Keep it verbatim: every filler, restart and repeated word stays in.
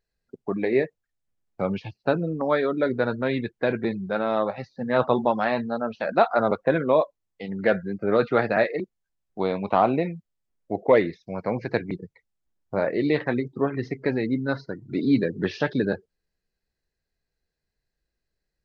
في الكليه. فمش هستنى ان هو يقول لك ده انا دماغي بتتربن، ده انا بحس ان هي طالبه معايا ان انا مش ع- لا، انا بتكلم اللي هو يعني بجد انت دلوقتي واحد عاقل ومتعلم وكويس ومتعوب في تربيتك، فايه اللي يخليك تروح لسكه زي دي بنفسك بايدك بالشكل ده؟